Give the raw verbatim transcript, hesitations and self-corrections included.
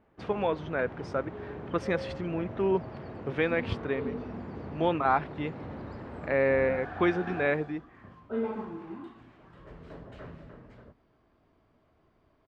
famosos na época, sabe? Tipo assim, assisti muito Venom Extreme, Monark, é, Coisa de Nerd.